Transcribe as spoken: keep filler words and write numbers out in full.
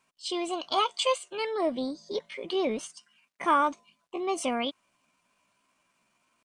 She was an actress in a movie he produced called The Missouri